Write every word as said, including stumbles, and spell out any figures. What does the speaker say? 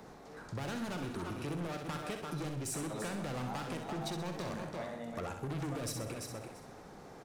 Barang haram itu dikirim lewat paket yang diselipkan dalam paket kunci motor. Pelaku diduga sebagai